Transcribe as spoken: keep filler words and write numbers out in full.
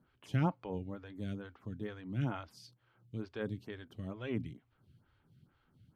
chapel where they gathered for daily mass was dedicated to Our Lady.